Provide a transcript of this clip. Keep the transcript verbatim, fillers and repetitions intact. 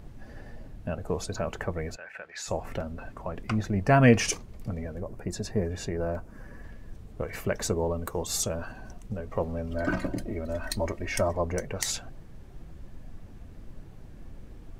And of course this outer covering is fairly soft and quite easily damaged. And again, they've got the pieces here, you see they're very flexible, and of course uh, no problem in there, even a moderately sharp object just